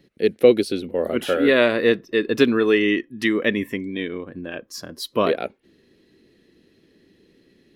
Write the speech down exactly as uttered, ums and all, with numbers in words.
It focuses more on Which, her. Yeah, it, it it didn't really do anything new in that sense, but yeah.